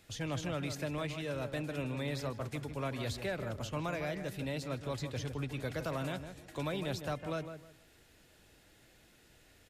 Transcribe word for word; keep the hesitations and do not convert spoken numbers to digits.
La nacionalista no hagi de dependre només del Partit Popular i Esquerra. Pasqual Maragall defineix l'actual situació política catalana com a inestable